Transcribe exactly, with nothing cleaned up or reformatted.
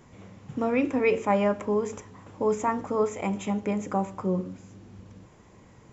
Marine Parade Fire Post How Sun Close and Champions Golf Course